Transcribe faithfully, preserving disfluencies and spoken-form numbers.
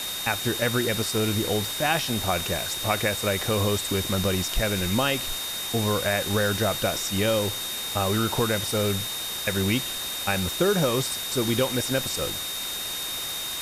after every episode of the Old Fashioned Podcast, the podcast that I co-host with my buddies Kevin and Mike over at rare drop dot co. Uh, we record an episode every week. I'm the third host, so we don't miss an episode.